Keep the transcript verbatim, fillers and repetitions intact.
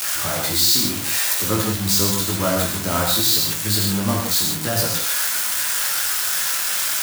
Prior to sea, devoting himself to the wear of the dyes of silk, visiting the monks in the desert.